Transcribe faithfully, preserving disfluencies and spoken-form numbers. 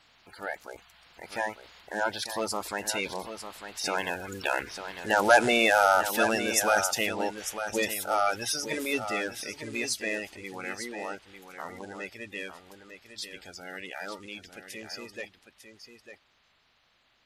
correctly. Okay, and I'll just close off my table, so I know that I'm done. Now let me uh, fill in this last table with, uh, this is going to be a div, it can be a span, it can be whatever you want. I'm going to make it a div, because I already, I don't need to put Toonseeds deck.